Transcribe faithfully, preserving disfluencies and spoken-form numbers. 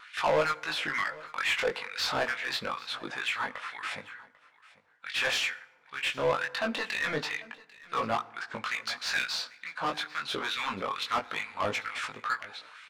followed up this remark by striking the side of his nose with his right forefinger, a gesture which Noah attempted to imitate, though not with complete success, in consequence of his own nose not being large enough for the purpose.